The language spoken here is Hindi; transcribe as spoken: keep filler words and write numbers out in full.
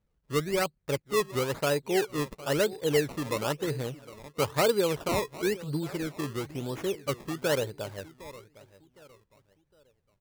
यदि आप प्रत्येक व्यवसाय को एक अलग एल एल सी बनाते हैं तो हर व्यवसाय एक दूसरे के जोखिमों से अछूता रहता है।